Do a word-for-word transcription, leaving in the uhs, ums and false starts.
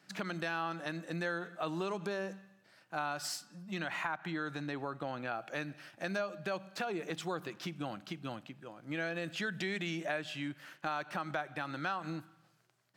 coming down, and, and they're a little bit, uh, you know, happier than they were going up. And and they'll they'll tell you it's worth it. Keep going, keep going, keep going. You know, and it's your duty as you uh, come back down the mountain